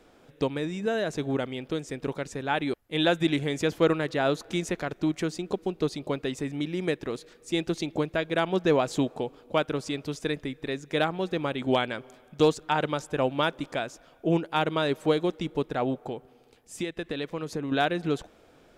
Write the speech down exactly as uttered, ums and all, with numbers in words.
medida de aseguramiento en centro carcelario. En las diligencias fueron hallados quince cartuchos cinco punto cincuenta y seis milímetros, ciento cincuenta gramos de bazuco, cuatrocientos treinta y tres gramos de marihuana, dos armas traumáticas, un arma de fuego tipo trabuco, siete teléfonos celulares, los